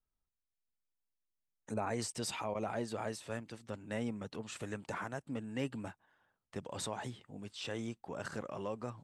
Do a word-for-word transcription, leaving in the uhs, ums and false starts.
لا عايز تصحى ولا عايز، وعايز فاهم تفضل نايم ما تقومش في الامتحانات من نجمة، تبقى صاحي ومتشيك واخر قلاجة